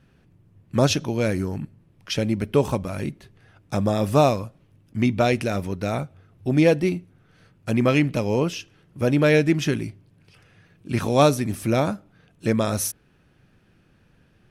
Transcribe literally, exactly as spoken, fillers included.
מה שקורה היום, כשאני בתוך הבית, המעבר מבית לעבודה הוא מיידי. אני מרים את הראש ואני מהילדים שלי. לכאורה זה נפלא, למעשה